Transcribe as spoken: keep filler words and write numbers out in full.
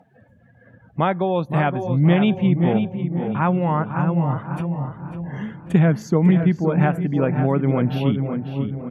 My goal is to have as many people, many people I want, I want, I want, I want to have so many people it has to be like more than one sheet.